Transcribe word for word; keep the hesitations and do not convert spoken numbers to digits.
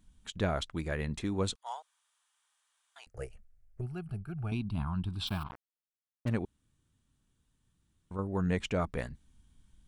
dust we got into was all lightly. We lived a good way down to the south, and it was were mixed up in.